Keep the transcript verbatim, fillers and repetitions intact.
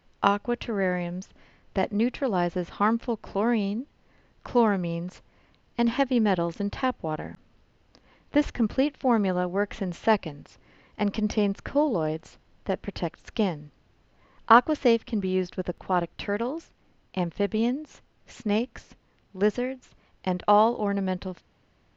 aqua terrariums that neutralizes harmful chlorine, chloramines, and heavy metals in tap water. This complete formula works in seconds and contains colloids that protect skin. AquaSafe can be used with aquatic turtles, amphibians, snakes, lizards, and all ornamental